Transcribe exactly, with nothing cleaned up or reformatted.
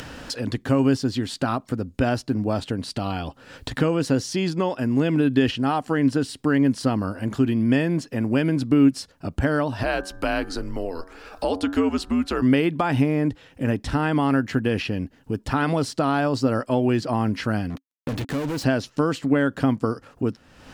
And Tecovas is your stop for the best in Western style. Tecovas has seasonal and limited edition offerings this spring and summer, including men's and women's boots, apparel, hats, bags, and more. All Tecovas boots are made by hand in a time-honored tradition with timeless styles that are always on trend. And Tecovas has first wear comfort with